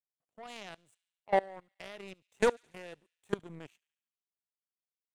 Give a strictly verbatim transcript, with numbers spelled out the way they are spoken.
plans on adding Tilthead to the mission.